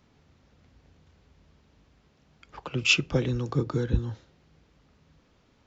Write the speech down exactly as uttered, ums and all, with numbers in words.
включи полину гагарину